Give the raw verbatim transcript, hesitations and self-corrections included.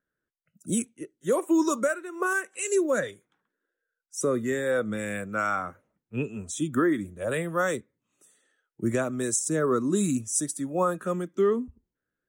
You, your food look better than mine anyway. So yeah, man, nah, mm-mm, she greedy. That ain't right. We got Miss Sarah Lee, sixty-one, coming through.